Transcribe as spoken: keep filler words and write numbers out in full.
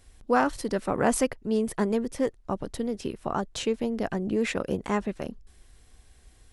Wealth to the thoracic means unlimited opportunity for achieving the unusual in everything.